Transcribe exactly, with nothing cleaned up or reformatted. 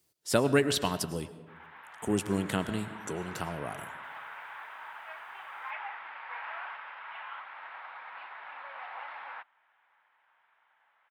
Celebrate responsibly. Coors Brewing Company, Golden, Colorado.